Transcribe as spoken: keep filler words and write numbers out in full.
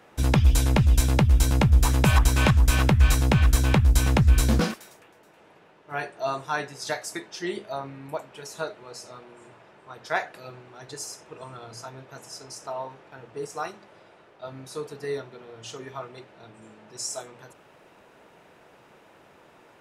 Alright, um, hi, this is Jack's Victory. Um, what you just heard was um, my track. Um, I just put on a Simon Patterson style kind of bass line. Um, so today I'm going to show you how to make um, this Simon Patterson.